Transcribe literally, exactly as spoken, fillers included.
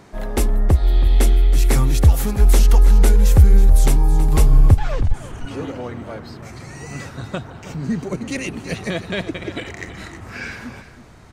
Ich kann nicht aufhören, zu stoppen, denn ich will zu weit. Kniebeugen-Vibes. Kniebeugen geht in.